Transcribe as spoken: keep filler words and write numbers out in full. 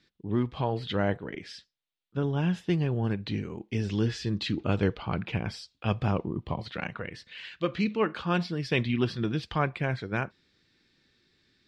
RuPaul's Drag Race. The last thing I want to do is listen to other podcasts about RuPaul's Drag Race. But people are constantly saying, do you listen to this podcast or that?